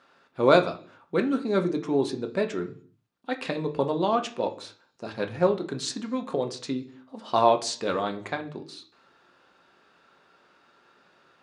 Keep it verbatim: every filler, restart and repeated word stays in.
However, when looking over the drawers in the bedroom, I came upon a large box that had held a considerable quantity of hard stearine candles.